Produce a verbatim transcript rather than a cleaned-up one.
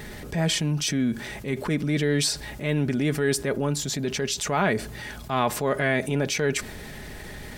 passion to equip leaders and believers that want to see the church thrive uh, for uh, in a church